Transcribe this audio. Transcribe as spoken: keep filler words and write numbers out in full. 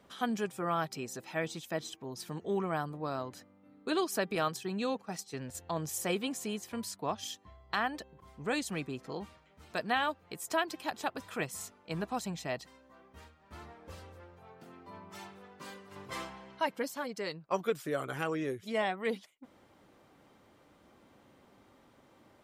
one hundred varieties of heritage vegetables from all around the world. We'll also be answering your questions on saving seeds from squash and rosemary beetle. But now it's time to catch up with Chris in the potting shed. Hi Chris, how are you doing? I'm good, Fiona. How are you? Yeah, really.